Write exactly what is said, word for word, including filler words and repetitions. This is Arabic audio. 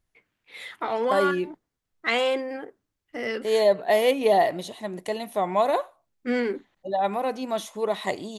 عمارة. طيب. عين. اه. هي يبقى هي، مش احنا بنتكلم في عمارة؟ مم. العمارة دي مشهورة حقيقي